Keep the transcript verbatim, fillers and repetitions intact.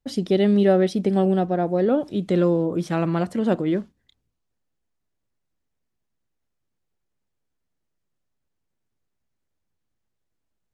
Si quieres, miro a ver si tengo alguna para abuelos y te lo, y si a las malas te lo saco yo.